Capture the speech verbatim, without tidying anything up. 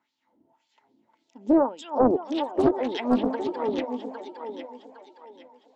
Джой,